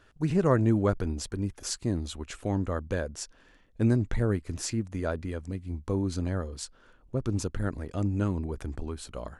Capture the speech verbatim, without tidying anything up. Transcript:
We hid our new weapons beneath the skins which formed our beds, and then Perry conceived the idea of making bows and arrows, weapons apparently unknown within Pellucidar.